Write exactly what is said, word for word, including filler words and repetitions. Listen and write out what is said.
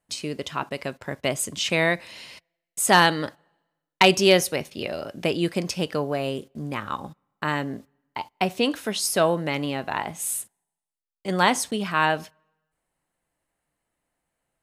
to the topic of purpose and share some ideas with you that you can take away now. Um, I think for so many of us, unless we have